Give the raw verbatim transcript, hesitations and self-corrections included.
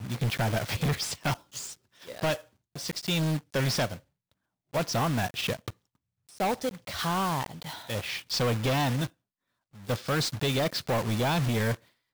you can try that for yourselves. Yeah. But sixteen thirty-seven, what's on that ship? Salted cod. Fish. So again, the first big export we got here